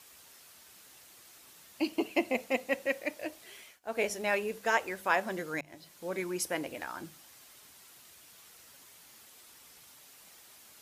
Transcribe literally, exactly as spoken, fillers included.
Okay, so now you've got your five hundred grand. What are we spending it on?